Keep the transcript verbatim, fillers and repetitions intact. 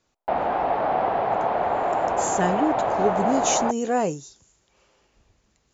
салют клубничный рай